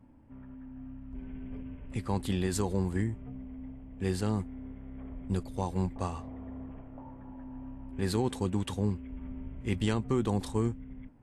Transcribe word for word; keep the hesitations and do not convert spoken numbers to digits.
Et quand ils les auront vus, les uns ne croiront pas. Les autres douteront, et bien peu d'entre eux